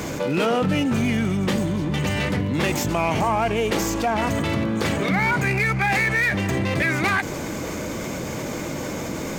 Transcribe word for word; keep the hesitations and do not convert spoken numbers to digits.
Loving you makes my heartache stop. Loving you, baby, is like